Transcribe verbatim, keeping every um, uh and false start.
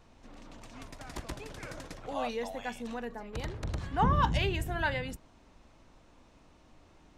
Uy, este casi muere también. ¡No! ¡Ey! Esto no lo había visto.